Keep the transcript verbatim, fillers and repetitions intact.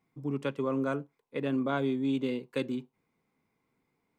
budu tatiwal ngal eɗen mbawi wiide kadi